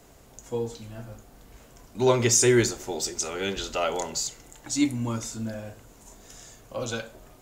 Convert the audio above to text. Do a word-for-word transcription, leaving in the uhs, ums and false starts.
Falls Me Never. The longest series of fall scenes, though. They didn't just die once. It's even worse than, uh, what was it?